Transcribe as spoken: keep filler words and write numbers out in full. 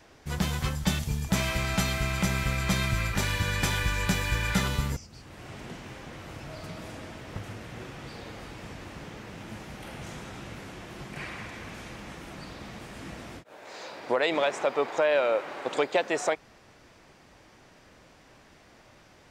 Voilà, il me reste à peu près euh, entre quatre et cinq